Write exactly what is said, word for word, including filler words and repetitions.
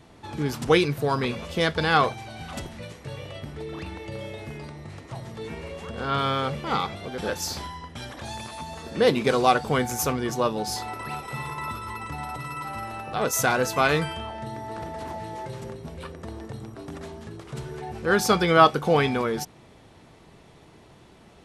He was waiting for me, camping out. Uh, ah, look at this. Man, you get a lot of coins in some of these levels. That was satisfying. There is something about the coin noise.